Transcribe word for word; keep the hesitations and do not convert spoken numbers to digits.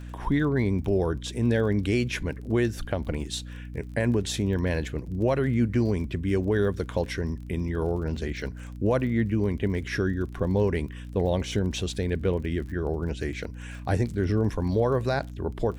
querying boards in their engagement with companies and with senior management. What are you doing to be aware of the culture in, in your organization? What are you doing to make sure you're promoting the long-term sustainability of your organization? I think there's room for more of that. The report